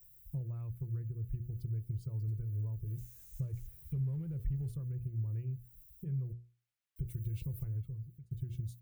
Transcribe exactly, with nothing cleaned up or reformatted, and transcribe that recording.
allow for regular people to make themselves independently wealthy. Like the moment that people start making money in the the traditional financial institutions